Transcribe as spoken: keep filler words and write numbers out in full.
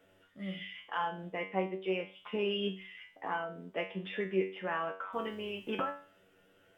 Mm. Um, they pay the G S T. Um, they contribute to our economy. 이번